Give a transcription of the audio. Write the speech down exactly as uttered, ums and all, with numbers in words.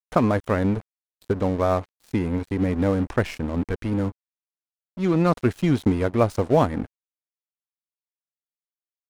"Come, my friend," said Danglars, seeing that he made no impression on Peppino, "you will not refuse me a glass of wine?"